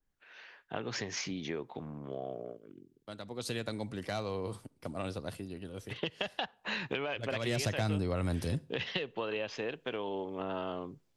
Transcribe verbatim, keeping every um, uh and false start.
Algo sencillo como... Bueno, tampoco sería tan complicado camarones al ajillo, quiero decir. Lo Para que acabaría llegues a sacando eso, igualmente, ¿eh? podría ser, pero ah,